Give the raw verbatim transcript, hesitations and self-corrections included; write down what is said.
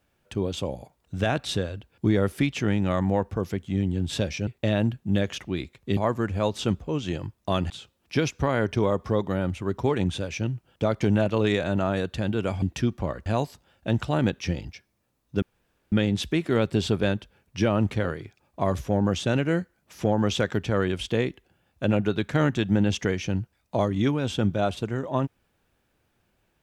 to us all. That said, we are featuring our More Perfect Union session and next week in Harvard Health Symposium on just prior to our program's recording session, Doctor Natalia and I attended a two-part health and climate change. The main speaker at this event, John Kerry, our former senator, former Secretary of State, and under the current administration, our U S ambassador on